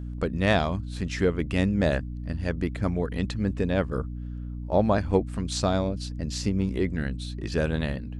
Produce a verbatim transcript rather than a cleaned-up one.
But now, since you have again met and have become more intimate than ever, all my hope from silence and seeming ignorance is at an end.